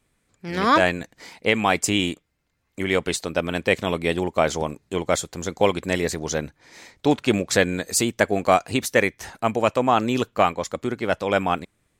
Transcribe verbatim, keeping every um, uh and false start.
No. Nimittäin M I T-yliopiston tämmöinen teknologiajulkaisu on julkaissut tämmöisen kolmekymmentäneljä-sivuisen tutkimuksen siitä, kuinka hipsterit ampuvat omaan nilkkaan, koska pyrkivät olemaan